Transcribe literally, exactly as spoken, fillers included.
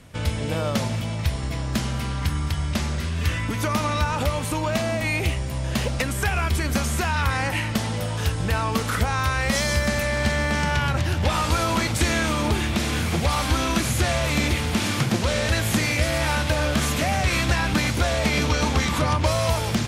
No. We thrown all our hopes away and set our dreams aside. Now we're crying. What will we do? What will we say when it's the end of this game that we play? Will we crumble?